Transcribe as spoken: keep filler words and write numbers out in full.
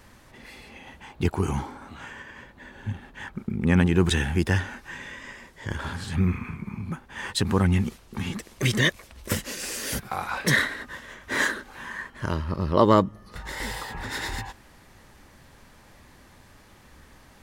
Děkuju. Mně není dobře, víte? Já jsem, jsem poraněný, víte? A hlava...